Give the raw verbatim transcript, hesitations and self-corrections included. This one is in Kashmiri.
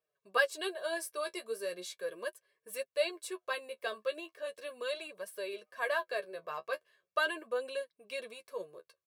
بچنن ٲس توتہِ گُزٲرِش کٔرمٕژ زِ تٔمۍ چھُ پننہِ کمپنی خٲطرٕ مٲلی وسٲیل کھڑا کرنہٕ باپتھ پنُن بنگلہٕ گِروی تھوٚومُت۔